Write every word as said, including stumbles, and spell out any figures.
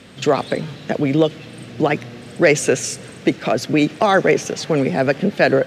dropping, that we look like racists because we are racist when we have a Confederate